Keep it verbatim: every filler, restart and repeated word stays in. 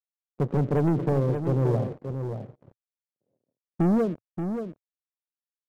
su compromiso con el arte. Y bien, y bien.